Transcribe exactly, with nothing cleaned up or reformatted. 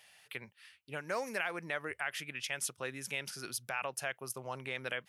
And, you know, knowing that I would never actually get a chance to play these games because it was BattleTech was the one game that I